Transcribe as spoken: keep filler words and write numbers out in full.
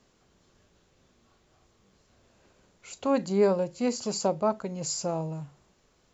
что делать если собака не ссала